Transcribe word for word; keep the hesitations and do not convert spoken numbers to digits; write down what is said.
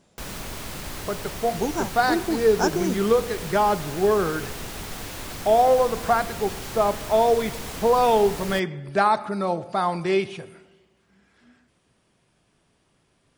But the, the fact is that when you look at God's Word, all of the practical stuff always flows from a doctrinal foundation.